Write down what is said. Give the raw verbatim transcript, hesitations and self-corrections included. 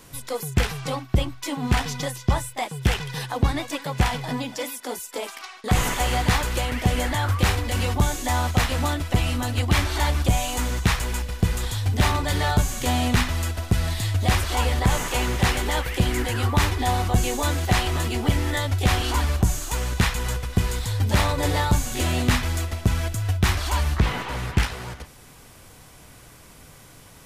Disco stick, don't think too much, just bust that kick. I wanna take a ride on your disco stick. Let's play a love game, play a love game. Do you want love or you want fame? Are you in that game? No, the love game. Let's play a love game, play a love game. Do you want love or you want fame? Are you in the game? No, the love game.